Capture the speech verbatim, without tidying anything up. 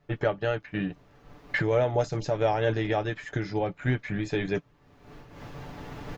hyper bien. Et puis, puis voilà, moi ça me servait à rien de les garder puisque je jouerais plus. Et puis lui, ça lui faisait